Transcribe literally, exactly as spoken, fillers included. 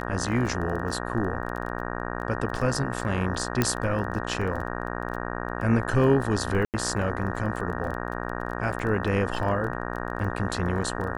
as usual, was cool, but the pleasant flames dispelled the chill, and the cove was very snug and comfortable after a day of hard and continuous work.